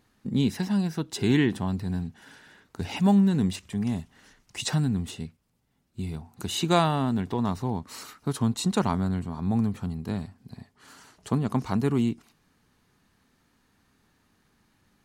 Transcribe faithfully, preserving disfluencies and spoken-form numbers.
세상에서 제일 저한테는 그 해먹는 음식 중에 귀찮은 음식이에요. 그러니까 시간을 떠나서 그래서 저는 진짜 라면을 좀 안 먹는 편인데 네. 저는 약간 반대로 이